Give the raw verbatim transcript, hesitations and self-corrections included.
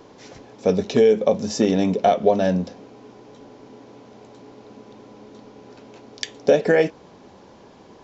for the curve of the ceiling at one end. Decorate